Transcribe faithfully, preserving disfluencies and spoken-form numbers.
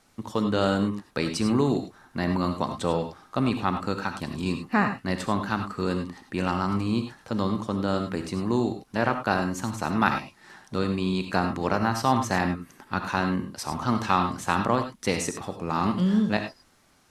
คนเดินไปจิงลู่ในเมืองกวางโจวก็มีความคึกคักอย่างยิ่งในช่วงค่ำคืนปีหลังๆนี้ถนนคนเดินไปจิงลู่ได้รับการสร้างสรรค์ใหม่โดยมีการบูรณะซ่อมแซมอาคารสองข้างทางสามร้อยเจ็ดสิบหกหลังและ